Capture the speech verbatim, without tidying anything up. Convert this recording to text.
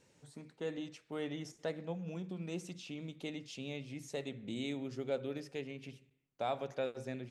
Eu sinto que ele, tipo, ele estagnou muito nesse time que ele tinha de Série B, os jogadores que a gente tava trazendo